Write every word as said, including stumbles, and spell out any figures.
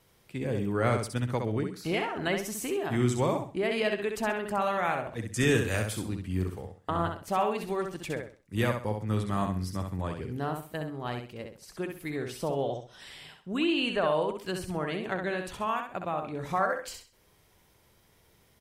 Yeah, you were out. It's been a couple weeks. Yeah, nice to see you. You as well. Yeah, you had a good time in Colorado. I did. Absolutely beautiful. Uh, it's always worth the trip. Yep, up in those mountains, nothing like it. Nothing like it. It's good for your soul. We, though, this morning are going to talk about your heart,